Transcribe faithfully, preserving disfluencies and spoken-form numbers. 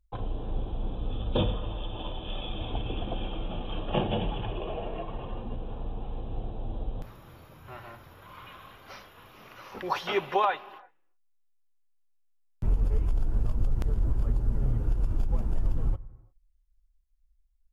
Ух, ебать!